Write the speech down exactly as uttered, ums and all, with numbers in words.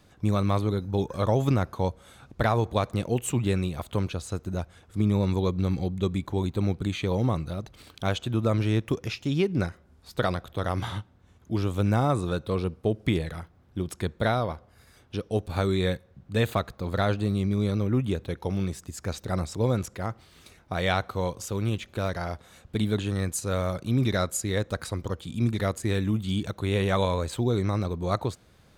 Milan Mazurek bol rovnako právoplatne odsúdený a v tom čase teda v minulom volebnom období kvôli tomu prišiel o mandát. A ešte dodám, že je tu ešte jedna strana, ktorá má už v názve to, že popiera ľudské práva, že obhajuje de facto vraždenie miliónov ľudí, a to je Komunistická strana Slovenska. A ja ako slniečkár a prívrženec imigrácie, tak som proti imigrácie ľudí, ako je Jalo Ale Sulejman, alebo ako